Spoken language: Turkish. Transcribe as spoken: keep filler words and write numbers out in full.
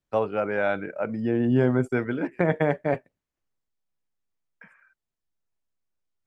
kalkar yani. Hani ye yemese bile.